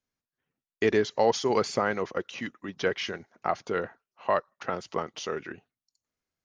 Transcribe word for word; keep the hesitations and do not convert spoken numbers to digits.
It is also a sign of acute rejection after heart transplant surgery.